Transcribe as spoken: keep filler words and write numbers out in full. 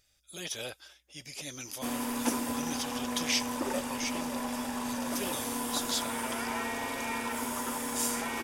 Later, he became involved with limited edition publishing and Villain Society.